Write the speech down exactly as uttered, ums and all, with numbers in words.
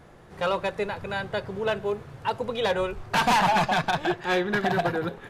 Kalau kata nak kena hantar ke bulan pun, aku pergilah Dol. Hai, benar-benar Dol.